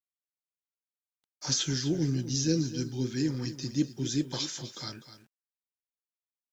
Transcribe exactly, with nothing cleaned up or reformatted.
À ce jour, une dizaine de brevets ont été déposés par Focal.